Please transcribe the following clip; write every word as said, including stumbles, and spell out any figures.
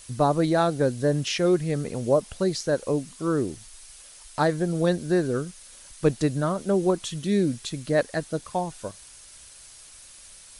Baba Yaga then showed him in what place that oak grew. Ivan went thither, but did not know what to do to get at the coffer.